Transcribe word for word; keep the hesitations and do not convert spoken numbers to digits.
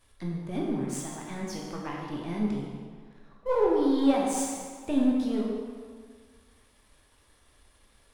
And then Marcella answered for Raggedy Andy. "Oh, yes, thank you."